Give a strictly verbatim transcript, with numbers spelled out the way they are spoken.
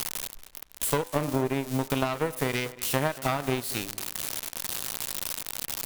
ਸੋ ਅੰਗੂਰੀ ਮੁਕਲਾਵੇ ਫੇਰੇ ਸ਼ਹਿਰ ਆ ਗਈ ਸੀ।